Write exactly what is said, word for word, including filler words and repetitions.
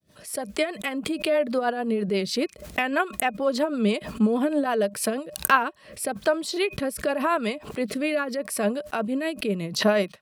सत्यन एंथिकैड द्वारा निर्देशित एनम एपोझममे मोहनलालक सङ्ग आ सप्तमश्री ठस्करहामे पृथ्वीराजक सङ्ग अभिनय कयने छथि।